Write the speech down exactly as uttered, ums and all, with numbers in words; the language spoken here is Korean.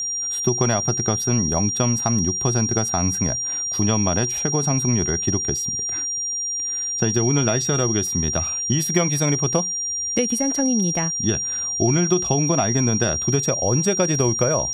수도권의 아파트값은 영 점 삼육 퍼센트가 상승해 구 년 만에 최고 상승률을 기록했습니다. 자, 이제 오늘 날씨 알아보겠습니다. 이수경 기상 리포터. 네, 기상청입니다. 예, 오늘도 더운 건 알겠는데 도대체 언제까지 더울까요?